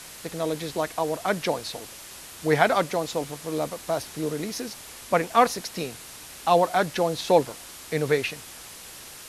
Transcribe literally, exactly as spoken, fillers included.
technologies like our adjoint solver. We had adjoint solver for the past few releases, but in R sixteen, our adjoint solver innovation